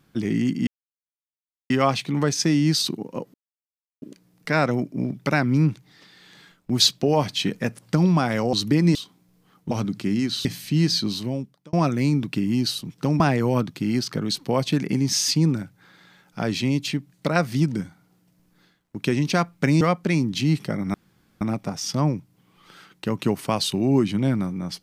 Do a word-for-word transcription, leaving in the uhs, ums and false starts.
E, e eu acho que não vai ser isso. Cara, para mim, o esporte é tão maior, os benefícios maior do que isso, os benefícios vão tão além do que isso, tão maior do que isso, cara. O esporte, ele, ele ensina a gente para a vida. O que a gente aprende, eu aprendi, cara, na, na natação, que é o que eu faço hoje, né, nas, nas